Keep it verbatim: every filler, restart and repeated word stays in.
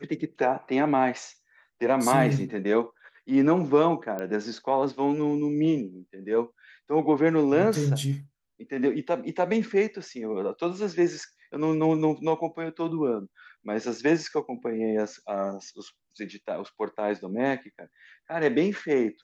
tem que tá, tenha mais, terá mais, Sim. entendeu? E não vão, cara, das escolas vão no, no mínimo, entendeu? Então o governo lança, Entendi. entendeu? E tá, e tá bem feito, assim, eu, todas as vezes, eu não, não, não, não acompanho todo ano, mas as vezes que eu acompanhei as, as, os, os, edita- os portais do M E C, cara, cara, é bem feito.